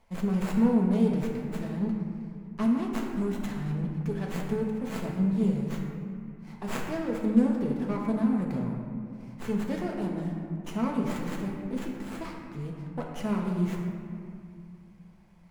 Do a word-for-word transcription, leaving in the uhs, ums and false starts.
As my small maid is concerned, I might propose time to have stood for seven years. I still was noted half an hour ago. Since little Emma, Charlie's sister, is exactly what Charlie is.